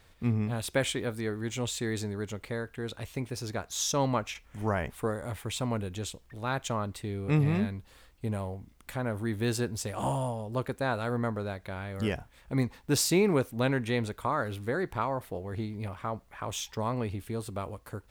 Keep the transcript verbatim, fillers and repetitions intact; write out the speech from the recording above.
mm-hmm. uh, especially of the original series and the original characters. I think this has got so much right for uh, for someone to just latch on to mm-hmm. and, you know, kind of revisit and say, oh, look at that. I remember that guy. Or, yeah. I mean, the scene with Leonard James Akar is very powerful, where he, you know, how, how strongly he feels about what Kirk